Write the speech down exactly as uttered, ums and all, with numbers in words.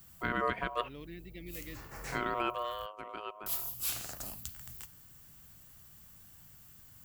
الاغنيه دي جميله جدا.